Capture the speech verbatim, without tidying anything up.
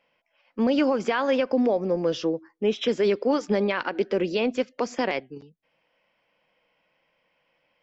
Ми його взяли як умовну межу, нижче за яку знання абітурієнтів посередні.